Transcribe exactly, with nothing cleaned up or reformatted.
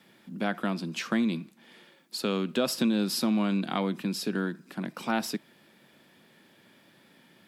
backgrounds in training. So Dustin is someone I would consider kind of classic.